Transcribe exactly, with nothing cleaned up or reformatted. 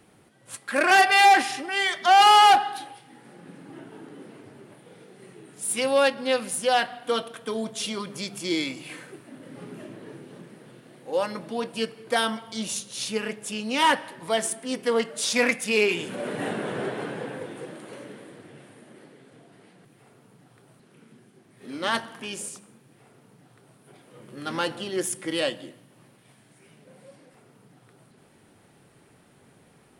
в кромешный ад. Сегодня взят тот, кто учил детей. Он будет там из чертенят воспитывать чертей. Надпись на могиле Скряги.